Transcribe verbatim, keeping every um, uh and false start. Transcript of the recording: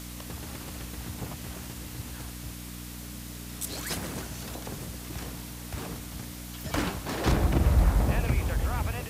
Enemies are dropping into